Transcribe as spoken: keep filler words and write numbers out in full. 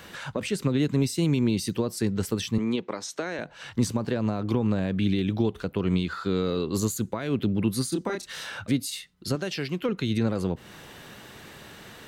Вообще с многодетными семьями ситуация достаточно непростая, несмотря на огромное обилие льгот, которыми их засыпают и будут засыпать. Ведь задача же не только единоразово